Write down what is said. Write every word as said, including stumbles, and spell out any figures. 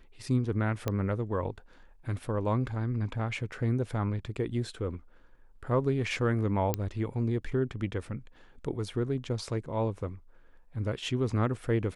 He seems a man from another world, and for a long time Natasha trained the family to get used to him, proudly assuring them all that he only appeared to be different, but was really just like all of them, and that she was not afraid of